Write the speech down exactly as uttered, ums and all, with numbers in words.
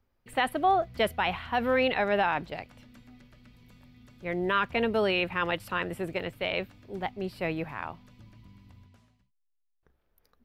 Accessible just by hovering over the object. You're not going to believe how much time this is going to save. Let me show you how.